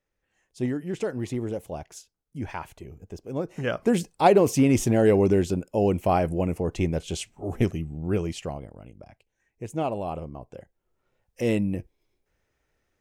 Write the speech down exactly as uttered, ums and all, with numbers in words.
So you're you're starting receivers at flex. You have to at this point. Yeah. There's I don't see any scenario where there's an oh and five, one and fourteen that's just really, really strong at running back. It's not a lot of them out there. And